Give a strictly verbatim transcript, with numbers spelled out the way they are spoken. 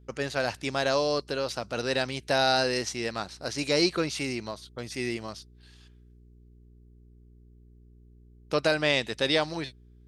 propenso a lastimar a otros, a perder amistades y demás. Así que ahí coincidimos, coincidimos. Totalmente, estaría muy